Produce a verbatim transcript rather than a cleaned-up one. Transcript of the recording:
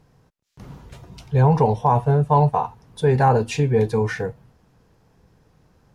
两种划分方法最大的区别就是